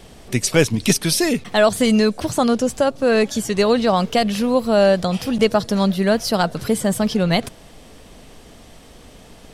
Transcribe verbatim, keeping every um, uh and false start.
Express, mais qu'est-ce que c'est ? Alors c'est une course en autostop euh, qui se déroule durant quatre jours euh, dans tout le département du Lot sur à peu près cinq cents kilomètres.